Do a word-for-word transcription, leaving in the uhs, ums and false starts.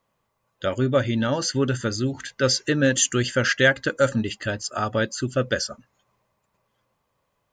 Darüber hinaus wurde versucht, das Image durch verstärkte Öffentlichkeitsarbeit zu verbessern.